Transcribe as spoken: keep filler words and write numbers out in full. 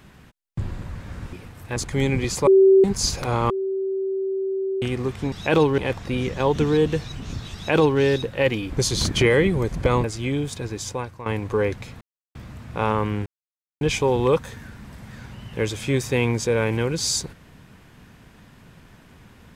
As community slides, um, looking Edelrid at the Eldred Edelrid Eddy. This is Jerry with Bell as used as a slackline brake. Um, initial look, there's a few things that I notice.